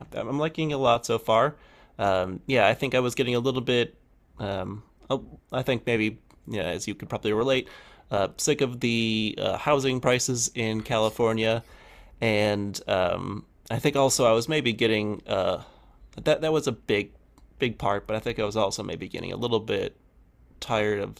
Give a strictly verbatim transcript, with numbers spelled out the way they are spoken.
I'm liking it a lot so far. Um, yeah, I think I was getting a little bit, um, oh, I think maybe, yeah, as you could probably relate, uh, sick of the uh, housing prices in California, and um, I think also I was maybe getting, uh, that, that was a big, big part, but I think I was also maybe getting a little bit tired of